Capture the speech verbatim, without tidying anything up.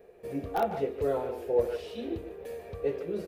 the object ground for she, it was